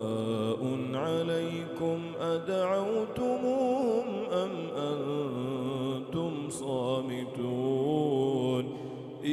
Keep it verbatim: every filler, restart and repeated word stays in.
عليكم أدعوتموهم أم أنتم صامتون